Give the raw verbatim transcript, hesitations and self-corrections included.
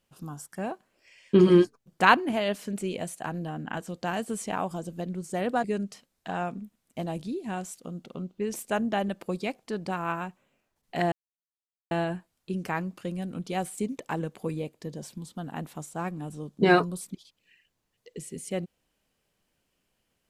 Maske. Mhm. Dann helfen sie erst anderen. Also da ist es ja auch, also wenn du selber ähm, Energie hast und, und willst dann deine Projekte da äh, in Gang bringen. Und ja, es sind alle Projekte, das muss man einfach sagen. Also ja. man muss nicht, es ist ja